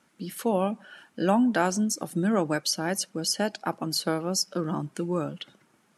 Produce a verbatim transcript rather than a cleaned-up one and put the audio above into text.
Before, long dozens of mirror websites were set up on servers around the world.